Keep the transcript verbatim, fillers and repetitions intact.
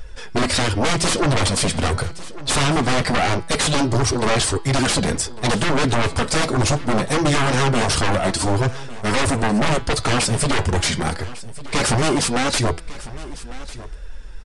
wil ik graag Metis Onderwijsadvies bedanken. Samen werken we aan excellent beroepsonderwijs voor iedere student. En dat doen we door het praktijkonderzoek binnen M B O en H B O-scholen uit te voeren, waarover we mooie podcasts en videoproducties maken. Kijk voor meer informatie op